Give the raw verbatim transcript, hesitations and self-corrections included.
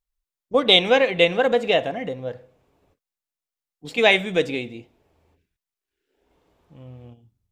वो Denver Denver बच गया था ना, डेनवर। उसकी वाइफ भी बच गई थी। हम्म,